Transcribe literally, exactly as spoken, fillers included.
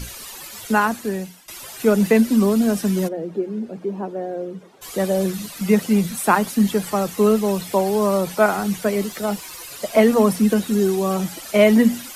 snart øh, fjorten femten måneder, som vi har været igennem, og det har været, det har været virkelig sejt, synes jeg, fra både vores borgere, børn, forældre, alle vores idrætsudøvere, alle